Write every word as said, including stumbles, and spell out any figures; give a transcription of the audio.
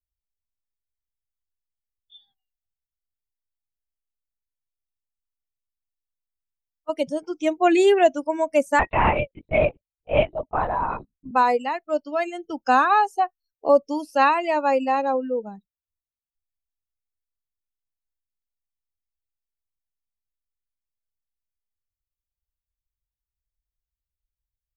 Porque entonces tu tiempo libre, tú como que sacas ese- eso para bailar, pero tú bailas en tu casa o tú sales a bailar a un lugar.